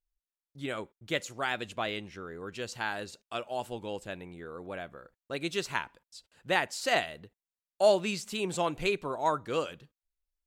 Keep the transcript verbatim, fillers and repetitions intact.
you know, gets ravaged by injury or just has an awful goaltending year or whatever. Like, it just happens. That said, all these teams on paper are good.